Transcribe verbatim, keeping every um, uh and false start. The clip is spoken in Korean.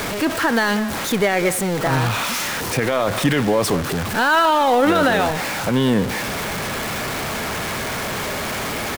끝판왕 기대하겠습니다. 아, 제가 기를 모아서 올게요. 아, 얼마나요? 네네. 아니